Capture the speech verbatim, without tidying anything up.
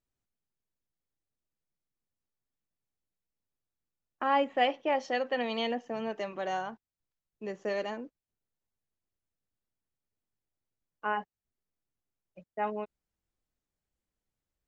Ay, ¿sabes que ayer terminé la segunda temporada de Severance? Ah, está muy...